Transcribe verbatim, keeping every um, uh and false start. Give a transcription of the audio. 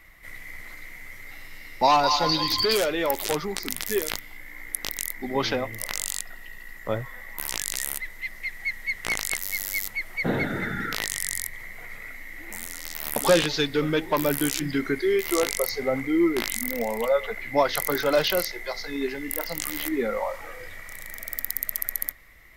Bah, cent mille X P, allez, en trois jours, c'est buté, hein. Au brochet, hein. Ouais. Après, j'essaye de me mettre pas mal de thunes de côté, tu vois, je passais vingt-deux, et puis bon, euh, voilà, et puis bon, à chaque fois que je vais à la chasse, il n'y a jamais personne qui me suit, alors...